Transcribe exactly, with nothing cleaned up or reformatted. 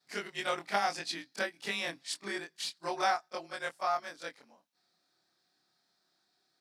Cook them, you know, them kinds that you take the can, split it, roll out, throw them in there five minutes. They come on.